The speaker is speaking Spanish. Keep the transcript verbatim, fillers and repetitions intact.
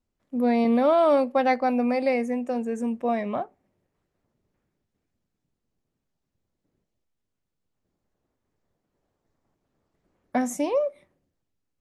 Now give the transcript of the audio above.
Bueno, ¿para cuando me lees entonces un poema? ¿Ah, sí?